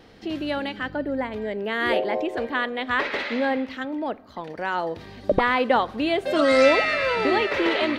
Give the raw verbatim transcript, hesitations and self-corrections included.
ทีเดียวนะคะก็ดูแลเงินง่ายและที่สำคัญนะคะเงินทั้งหมดของเราได้ดอกเบี้ยสูงด้วย ที เอ็ม